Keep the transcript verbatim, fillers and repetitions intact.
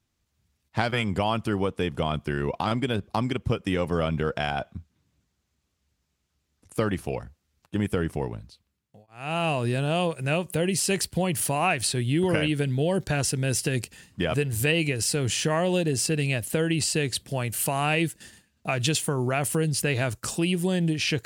having gone through what they've gone through, I'm gonna I'm gonna put the over under at thirty-four. Give me thirty-four wins. Wow, you know, no, thirty-six point five. So you are okay. even more pessimistic yep. than Vegas. So Charlotte is sitting at thirty-six point five. Uh, just for reference, they have Cleveland, Chicago.